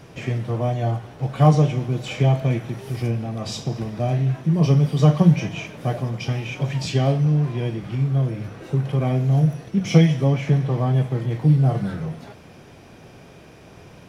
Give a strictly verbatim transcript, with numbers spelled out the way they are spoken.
świętowania okazać wobec świata i tych, którzy na nas spoglądali. I możemy tu zakończyć taką część oficjalną i religijną i kulturalną i przejść do świętowania pewnie kulinarnego.